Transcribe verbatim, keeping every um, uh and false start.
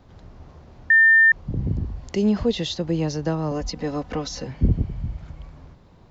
ты не хочешь чтобы я задавала тебе вопросы